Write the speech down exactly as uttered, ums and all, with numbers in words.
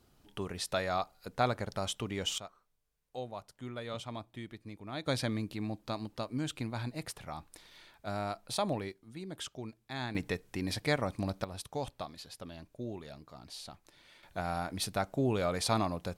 kulttuurista, ja tällä kertaa studiossa ovat kyllä jo samat tyypit niin kuin aikaisemminkin, mutta, mutta myöskin vähän ekstraa. Äh, Samuli, viimeksi kun äänitettiin, niin sä kerroit mulle tällaisesta kohtaamisesta meidän kuulijan kanssa, äh, missä tämä kuulija oli sanonut, että